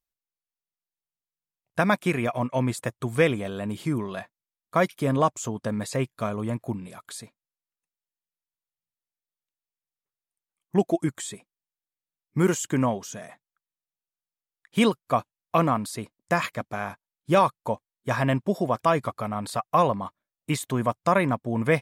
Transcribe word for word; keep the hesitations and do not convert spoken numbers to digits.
Tämä kirja on omistettu veljelleni Hughelle, kaikkien lapsuutemme seikkailujen kunniaksi. Luku yksi. Myrsky nousee. Hilkka, Anansi, Tähkäpää, Jaakko ja hänen puhuva taikakanansa Alma istuivat tarinapuun